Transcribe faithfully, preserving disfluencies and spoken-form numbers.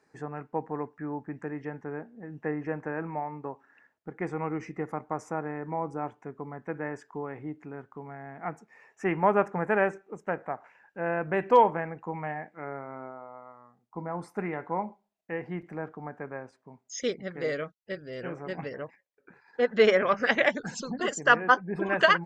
sono il popolo più, più intelligente, de- intelligente del mondo perché sono riusciti a far passare Mozart come tedesco e Hitler come... Anzi, sì, Mozart come tedesco, aspetta, eh, Beethoven come, eh, come austriaco e Hitler come tedesco. Sì, è Ok, vero, è vero, è esatto. vero, è vero. Su Quindi questa eh, bisogna battuta essere